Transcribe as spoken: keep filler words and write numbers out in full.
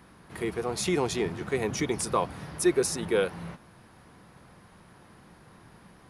可以非常系统性，你就可以很确定知道这个是一个